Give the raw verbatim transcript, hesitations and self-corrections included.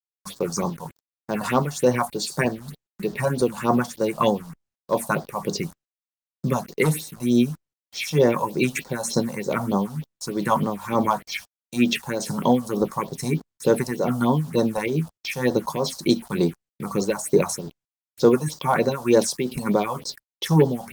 for example, and how much they have to spend depends on how much they own of that property. But if the share of each person is unknown, so we don't know how much each person owns of the property, so if it is unknown, then they share the cost equally, because that's the asl. So with this qaida, we are speaking about two or more